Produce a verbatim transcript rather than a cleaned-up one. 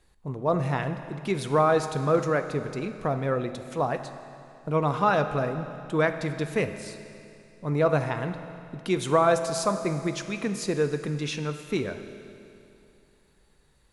On the one hand, it gives rise to motor activity, primarily to flight, and on a higher plane, to active defense. On the other hand, it gives rise to something which we consider the condition of fear.